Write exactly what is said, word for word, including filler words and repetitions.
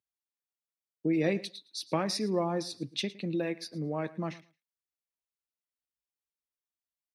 We ate spicy rice with chicken legs and white mushroom.